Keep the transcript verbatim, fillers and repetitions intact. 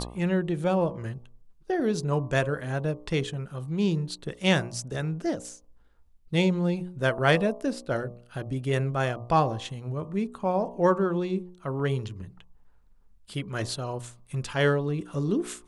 inner development, there is no better adaptation of means to ends than this. Namely, that right at the start, I begin by abolishing what we call orderly arrangement. Keep myself entirely aloof